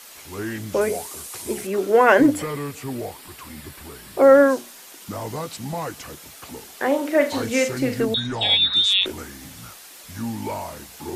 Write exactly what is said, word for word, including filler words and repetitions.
Or if you want. Better to walk between the planes. Or now that's my type of cloak. I encourage you to do beyond this plane. You lie, bro.